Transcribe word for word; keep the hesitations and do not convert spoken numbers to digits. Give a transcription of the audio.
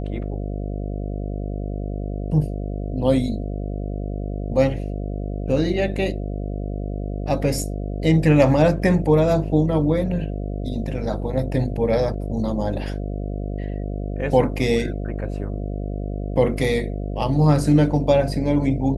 equipo. No hay, bueno, yo diría que a pes- entre las malas temporadas fue una buena y entre las buenas temporadas fue una mala. Esa es una buena Porque, explicación. porque vamos a hacer una comparación algo injusta.